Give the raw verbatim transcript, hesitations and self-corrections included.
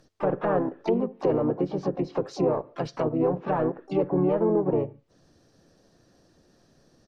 Per tant, ell obté la mateixa satisfacció, estalvia un franc i acomiada un obrer.